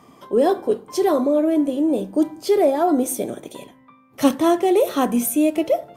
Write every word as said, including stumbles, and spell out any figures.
ඔයා කොච්චර අමාරුවෙන්ද ඉන්නේ කොච්චර එයාව මිස් වෙනවද කියලා. කතා කළේ හදිස්සියකට